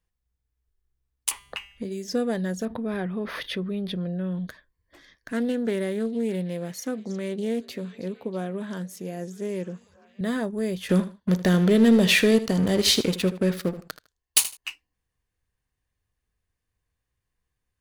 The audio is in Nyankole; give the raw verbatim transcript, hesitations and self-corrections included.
Erizooba nihaza kuba hariho obufuki bwingi munonga kandi embeera y'obwire neebaasa kuguma eri etyo erikubarwa ahansi ya zeero n'ahabw'ekyo mutambure n'amashweta narishi eky'okwefubika.